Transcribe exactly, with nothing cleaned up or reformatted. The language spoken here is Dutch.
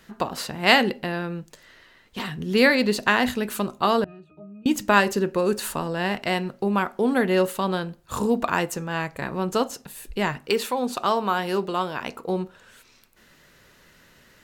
passen. Hè? Um, ja, leer je dus eigenlijk van alles om niet buiten de boot te vallen en om maar onderdeel van een groep uit te maken. Want dat ja, is voor ons allemaal heel belangrijk om